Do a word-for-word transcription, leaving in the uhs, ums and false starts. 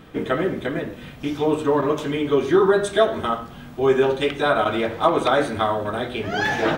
Come in, come in. He closed the door and looks at me and goes, "You're Red Skelton, huh? Boy, they'll take that out of you. I was Eisenhower when I came to the show."